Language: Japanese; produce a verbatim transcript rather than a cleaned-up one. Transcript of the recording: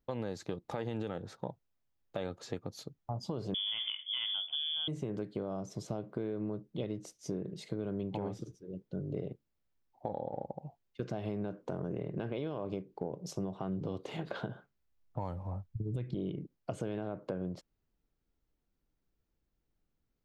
わかんないですけど、大変じゃないですか。大学生活。あ、そうですね。いちねん生の時は、そう、サークルもやりつつ、資格の勉強もしつつやったんで、はちょっと大変だったので、なんか今は結構その反動というか、あ。はいはその時遊べなかった分、